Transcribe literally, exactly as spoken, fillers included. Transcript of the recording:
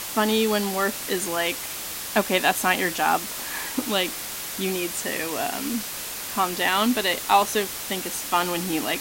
funny when Worf is like, okay, that's not your job. Like, you need to um, calm down. But I also think it's fun when he, like,